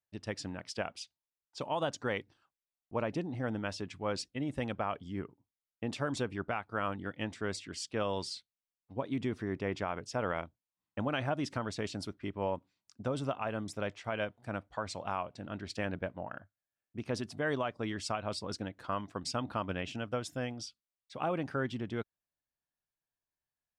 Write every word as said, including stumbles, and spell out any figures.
to take some next steps. So all that's great. What I didn't hear in the message was anything about you in terms of your background, your interests, your skills, what you do for your day job, et cetera. And when I have these conversations with people, those are the items that I try to kind of parcel out and understand a bit more, because it's very likely your side hustle is going to come from some combination of those things. So I would encourage you to do a